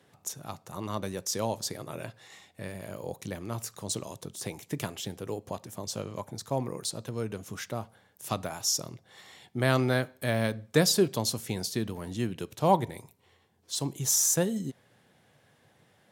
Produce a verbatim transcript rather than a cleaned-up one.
att han hade gett sig av senare eh, och lämnat konsulatet och tänkte kanske inte då på att det fanns övervakningskameror. Så att det var ju den första fadäsen. Men eh, dessutom så finns det ju då en ljudupptagning som i sig